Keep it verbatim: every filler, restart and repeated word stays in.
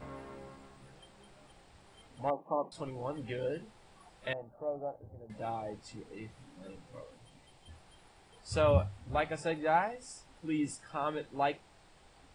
Mark Prop twenty-one, good. And Krogan is going to die to a flamethrower. So, like I said, guys, please comment, like,